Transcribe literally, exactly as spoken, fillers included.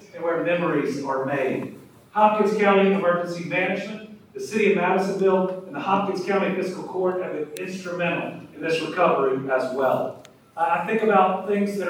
and where memories are made. Hopkins County Emergency Management, the City of Madisonville, and the Hopkins County Fiscal Court have been instrumental in this recovery as well. Uh, I think about things that are